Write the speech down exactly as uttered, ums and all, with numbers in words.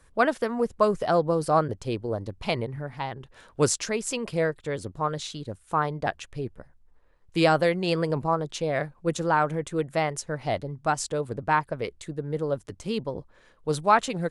One of them, with both elbows on the table and a pen in her hand, was tracing characters upon a sheet of fine Dutch paper. The other, kneeling upon a chair, which allowed her to advance her head and bust over the back of it to the middle of the table, was watching her